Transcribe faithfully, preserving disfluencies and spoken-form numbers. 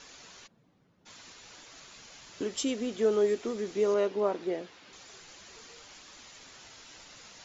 включи видео на ютубе белая гвардия